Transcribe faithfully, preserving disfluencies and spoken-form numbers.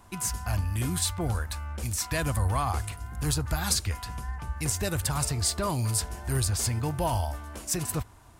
It's a new sport. Instead of a rock, there's a basket. Instead of tossing stones, there is a single ball. Since the